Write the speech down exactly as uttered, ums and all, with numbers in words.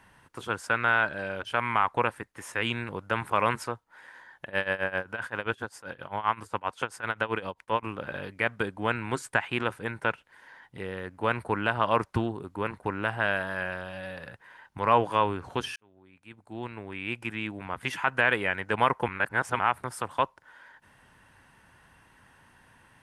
ستاشر سنة، آه، شمع كرة في التسعين قدام فرنسا. آه، دخل يا باشا، س- هو عنده سبعتاشر سنة، دوري أبطال، آه، جاب أجوان مستحيلة في إنتر. آه، أجوان كلها ار اتنين، أجوان كلها آه، مراوغة، ويخش ويجيب جون ويجري، وما فيش حد عارف يعني. دي ماركو من الناس معاه في نفس الخط.